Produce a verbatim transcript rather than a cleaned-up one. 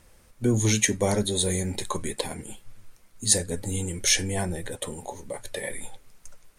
Był w życiu bardzo zajęty kobietami i zagadnieniem przemiany gatunków bakterii.